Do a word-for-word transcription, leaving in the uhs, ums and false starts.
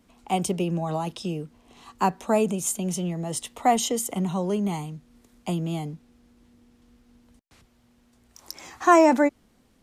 and to be more like you. I pray these things in your most precious and holy name. Amen. Hi, everyone.